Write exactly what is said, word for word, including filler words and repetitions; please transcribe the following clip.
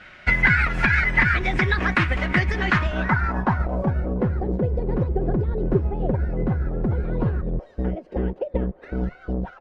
Wenn der Sinn noch hat, wird der Blödsinn euch stehen. Dann springt euch am Deck und kommt ja nicht zu spät. Und alle, alles klar, Kinder.